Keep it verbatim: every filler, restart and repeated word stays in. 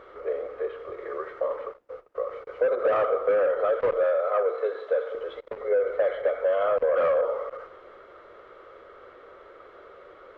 being basically irresponsible in the process. What about the Barrett? I thought, uh, how was his testing? Does he think we have a tax cut now? Or no.